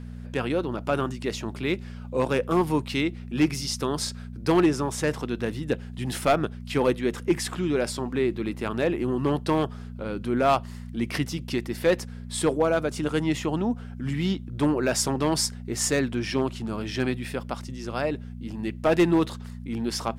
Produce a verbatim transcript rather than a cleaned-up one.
période, on n'a pas d'indication clé, aurait invoqué l'existence dans les ancêtres de David d'une femme qui aurait dû être exclue de l'assemblée de l'Éternel, et on entend euh, de là les critiques qui étaient faites. Ce roi-là va-t-il régner sur nous? Lui dont l'ascendance est celle de gens qui n'auraient jamais dû faire partie d'Israël, il n'est pas des nôtres, il ne sera